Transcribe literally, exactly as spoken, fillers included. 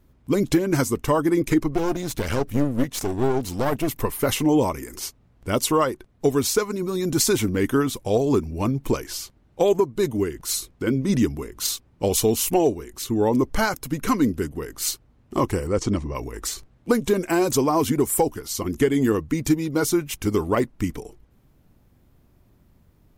LinkedIn has the targeting capabilities to help you reach the world's largest professional audience. That's right. Over seventy million decision makers all in one place. All the big wigs and medium wigs. Also small wigs who are on the path to becoming big wigs. Okay, that's enough about wigs. LinkedIn Ads allows you to focus on getting your B two B message to the right people.